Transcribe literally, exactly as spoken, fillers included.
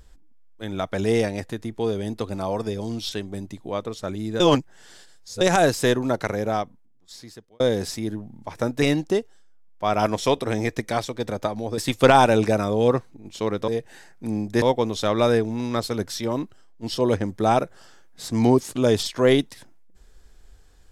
en la pelea, en este tipo de eventos, ganador de once en veinticuatro salidas. Deja de ser una carrera, si se puede decir, bastante gente para nosotros, en este caso que tratamos de cifrar al ganador, sobre todo, de, de todo cuando se habla de una selección, un solo ejemplar, Smoothly Straight.